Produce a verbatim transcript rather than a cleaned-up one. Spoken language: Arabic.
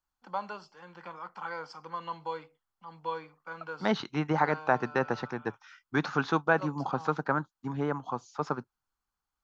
بانداز، لان دي كانت اكتر حاجه بستخدمها، نمباي نمباي بانداز. ماشي، دي دي حاجات بتاعت الداتا، شكل الداتا. آه بيوتيفول سوب بقى دي بالظبط اه. مخصصه كمان، دي هي مخصصه